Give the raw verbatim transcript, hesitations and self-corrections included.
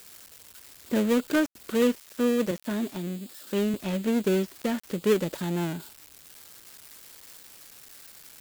The workers braved through the sun and rain every day just to build the tunnel.